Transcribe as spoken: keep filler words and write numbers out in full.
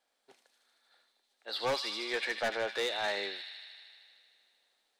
As well as the Yu-Gi-Oh! Trade Finder update, I've